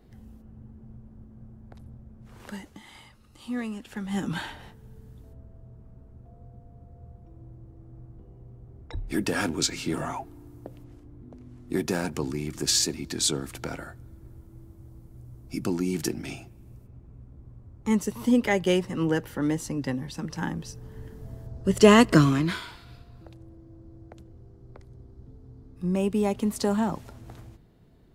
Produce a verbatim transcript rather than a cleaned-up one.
But hearing it from him... Your dad was a hero. Your dad believed the city deserved better. He believed in me. And to think I gave him lip for missing dinner sometimes. With Dad gone... maybe I can still help.